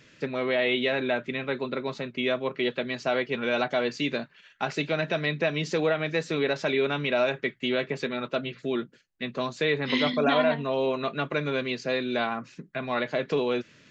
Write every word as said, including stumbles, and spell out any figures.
se mueve a ella, la tienen recontra consentida porque ella también sabe que no le da la cabecita. Así que honestamente a mí seguramente se hubiera salido una mirada despectiva que se me nota a mí full. Entonces, en pocas palabras, no, no, no aprendo de mí, esa es la, la moraleja de todo eso.